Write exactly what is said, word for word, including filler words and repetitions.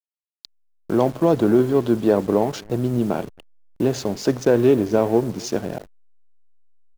L'emploi de levure de bière blanche est minimal, laissant s'exhaler les arômes des céréales.